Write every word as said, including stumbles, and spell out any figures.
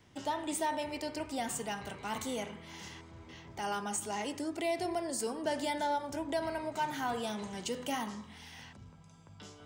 hitam di samping pintu truk yang sedang terparkir. Tak lama setelah itu, pria itu men-zoom bagian dalam truk dan menemukan hal yang mengejutkan.